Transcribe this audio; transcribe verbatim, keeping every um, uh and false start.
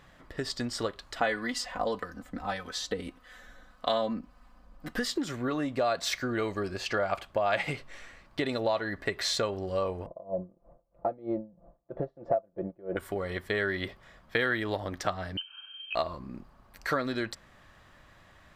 Pistons select Tyrese Halliburton from Iowa State. Um, the Pistons really got screwed over this draft by getting a lottery pick so low. Um, I mean, the Pistons haven't been good for a very, very long time. Um, currently, they're